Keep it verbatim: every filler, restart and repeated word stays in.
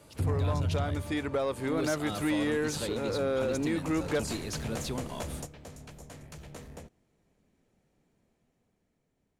for a long time in Theatre Bellevue, and every three years uh, a new group gets die Eskalation auf.